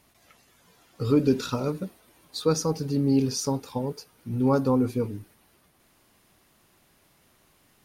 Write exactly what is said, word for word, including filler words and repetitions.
Rue de Traves, soixante-dix mille cent trente Noidans-le-Ferroux